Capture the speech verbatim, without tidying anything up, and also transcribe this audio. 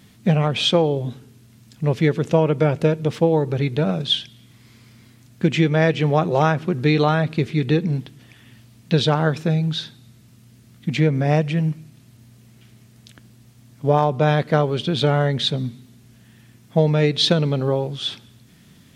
in our soul. I don't know if you ever thought about that before, but He does. Could you imagine what life would be like if you didn't desire things? Could you imagine? A while back I was desiring some homemade cinnamon rolls.